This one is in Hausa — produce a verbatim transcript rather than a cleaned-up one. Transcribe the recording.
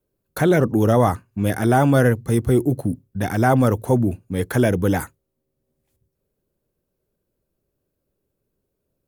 kalar ɗorawa mai alamar faifai uku da alamar kwabo mai kalar bula.